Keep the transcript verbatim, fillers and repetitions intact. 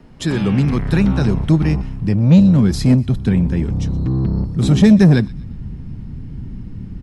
Del domingo treinta de octubre de mil novecientos treinta y ocho. Los oyentes de la